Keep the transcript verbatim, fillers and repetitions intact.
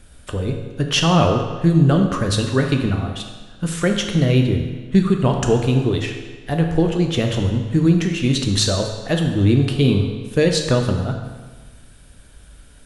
three. A child whom none present recognised, a French-Canadian who could not talk English, and a portly gentleman who introduced himself as William King, first Governor.